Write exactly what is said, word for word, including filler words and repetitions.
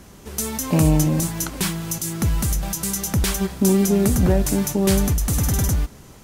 And just move it back and forth.